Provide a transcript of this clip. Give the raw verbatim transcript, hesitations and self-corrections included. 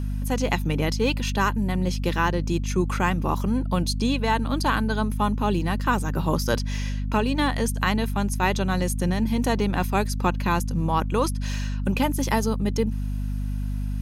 Z D F-Mediathek starten nämlich gerade die True-Crime-Wochen und die werden unter anderem von Paulina Kraser gehostet. Paulina ist eine von zwei Journalistinnen hinter dem Erfolgspodcast Mordlust und kennt sich also mit dem